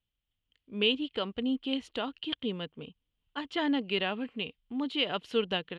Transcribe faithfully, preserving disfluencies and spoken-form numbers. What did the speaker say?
میری کمپنی کے اسٹاک کی قیمت میں اچانک گراوٹ نے مجھے افسردہ کر